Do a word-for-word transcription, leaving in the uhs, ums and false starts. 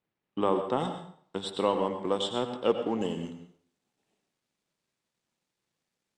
L'altar es troba emplaçat a ponent.